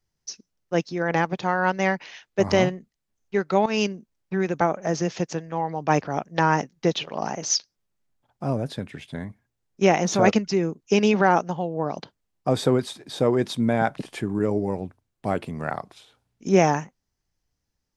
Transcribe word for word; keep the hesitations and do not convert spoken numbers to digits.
like you're an avatar on there, but uh-huh. then you're going through the boat as if it's a normal bike route, not digitalized. Oh, that's interesting. Yeah, and so, so I can do any route in the whole world. Oh, so it's so it's mapped to real world biking routes. Yeah.